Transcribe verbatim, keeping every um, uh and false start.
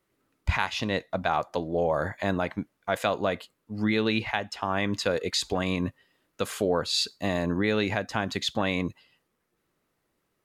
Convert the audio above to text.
passionate about the lore, and like I felt like really had time to explain the Force and really had time to explain